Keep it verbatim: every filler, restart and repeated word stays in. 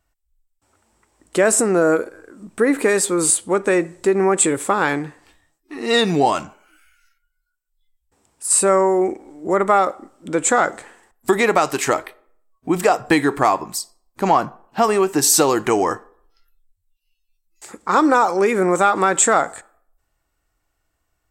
Guessing the briefcase was what they didn't want you to find. In one. So, what about the truck? Forget about the truck. We've got bigger problems. Come on, help me with this cellar door. I'm not leaving without my truck.